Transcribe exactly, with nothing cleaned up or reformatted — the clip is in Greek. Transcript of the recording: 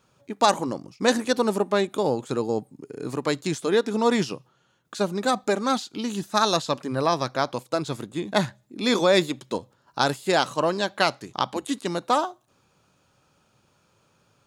Υπάρχουν όμως. Μέχρι και τον ευρωπαϊκό, ξέρω εγώ, ευρωπαϊκή ιστορία τη γνωρίζω. Ξαφνικά περνάς λίγη θάλασσα από την Ελλάδα κάτω, φτάνεις Αφρική. Ε, λίγο Αίγυπτο. Αρχαία χρόνια κάτι. Από εκεί και μετά